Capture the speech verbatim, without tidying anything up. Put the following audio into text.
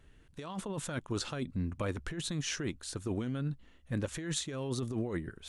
The awful effect was heightened by the piercing shrieks of the women and the fierce yells of the warriors.